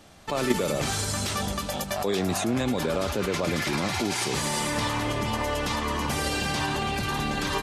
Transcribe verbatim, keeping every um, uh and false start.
Liberă. O emisiune moderată de Valentina Ursu.